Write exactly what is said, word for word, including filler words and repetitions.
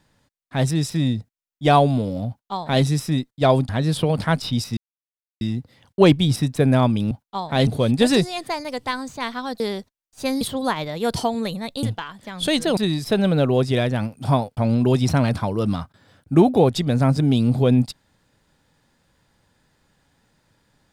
还是是妖魔、哦、还是是妖，还是说他其实未必是真的要冥、哦、还魂，就是因为在那个当下他会觉得先出来的又通灵，那一直把这样子、嗯、所以这种是圣人们的逻辑来讲，从逻辑上来讨论嘛。如果基本上是冥婚